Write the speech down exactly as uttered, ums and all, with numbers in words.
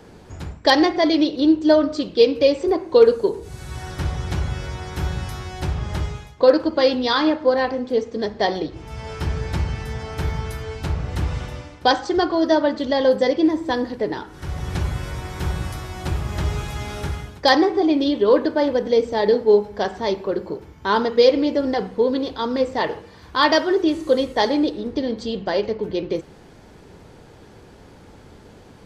కన్నతల్లిని ఇంట్లోంచి గెంటేసిన కొడుకు కొడుకుపై న్యాయ పోరాటం చేస్తున్న తల్లి. పశ్చిమ గోదావరి జిల్లాలో జరిగిన సంఘటన. కన్నతల్లిని రోడ్డుపై వదిలేశాడు ఓ కసాయి కొడుకు. ఆమె పేరు మీద ఉన్న భూమిని అమ్మేశాడు. ఆ డబ్బును తీసుకుని తల్లిని ఇంటి నుంచి బయటకు గెంటేశాడు.